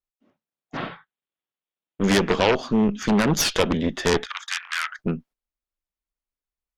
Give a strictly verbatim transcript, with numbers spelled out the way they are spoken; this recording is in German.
Wir brauchen Finanzstabilität auf den Märkten.